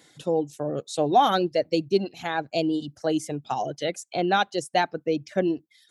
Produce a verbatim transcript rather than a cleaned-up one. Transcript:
told for so long that they didn't have any place in politics. And not just that, but they couldn't